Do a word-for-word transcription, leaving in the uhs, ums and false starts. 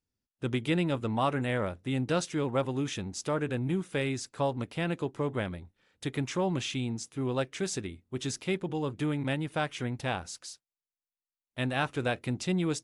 The beginning of the modern era, the Industrial Revolution, started a new phase called mechanical programming, to control machines through electricity, which is capable of doing manufacturing tasks. And after that, continuous